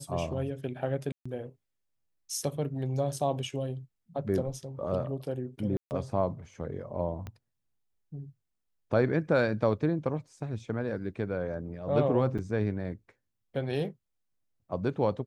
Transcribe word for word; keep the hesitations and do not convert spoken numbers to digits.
اه شوية في الحاجات اللي السفر منها صعب شوية، حتى مثلا في بيبقى اللوتري والكلام بيبقى ده. صعب شوية اه. مم. طيب انت انت قلت لي انت رحت الساحل الشمالي قبل كده، يعني اه قضيت الوقت اه ازاي هناك؟ كان ايه؟ قضيت وقتكم